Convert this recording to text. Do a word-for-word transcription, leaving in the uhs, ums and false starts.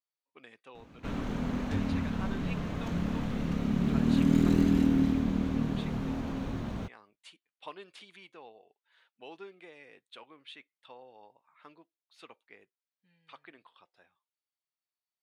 덕분에 더 오늘은 제가 하는 행동도 간식도 음식도 그냥 티, 보는 티비도 모든 게 조금씩 더 한국스럽게 음. 바뀌는 것 같아요.